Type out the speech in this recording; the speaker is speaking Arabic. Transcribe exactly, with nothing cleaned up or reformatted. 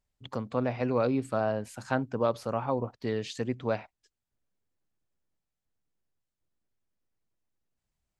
كان طالع حلو قوي، فسخنت بقى بصراحة ورحت اشتريت واحد.